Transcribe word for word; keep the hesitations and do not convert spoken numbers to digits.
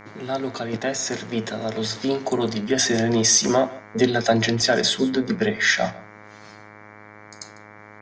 La località è servita dallo svincolo di via Serenissima della tangenziale sud di Brescia.